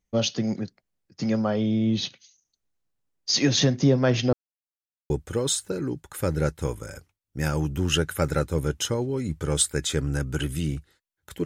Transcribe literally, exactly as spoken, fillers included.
Eu acho que tinha, eu tinha mais. Eu sentia mais na. Było proste lub kwadratowe. Miał duże kwadratowe czoło i proste ciemne brwi, które